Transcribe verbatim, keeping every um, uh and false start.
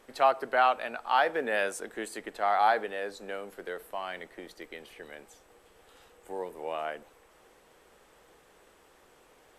We talked about an Ibanez acoustic guitar. Ibanez, known for their fine acoustic instruments worldwide.